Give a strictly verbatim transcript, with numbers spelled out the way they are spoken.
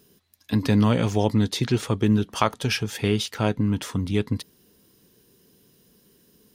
Der neu erworbene Titel verbindet praktische Fähigkeiten mit fundierten